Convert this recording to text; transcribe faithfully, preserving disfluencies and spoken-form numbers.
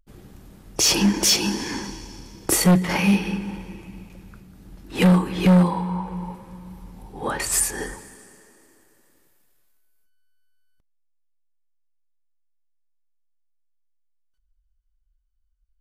轻轻自佩，悠悠我思。